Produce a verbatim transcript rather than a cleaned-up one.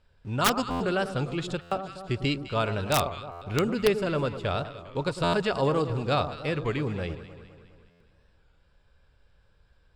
నాగకుండల సంక్లిష్టత స్థితి కారణంగా రెండు దేశాల మధ్య ఒక సహజ అవరోధంగా ఏర్పడి ఉన్నాయి.